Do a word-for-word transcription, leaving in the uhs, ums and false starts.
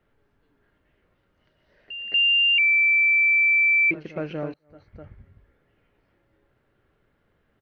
Пожалуйста.